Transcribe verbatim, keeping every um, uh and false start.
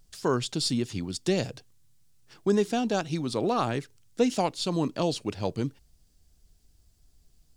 first to see if he was dead. When they found out he was alive, they thought someone else would help him,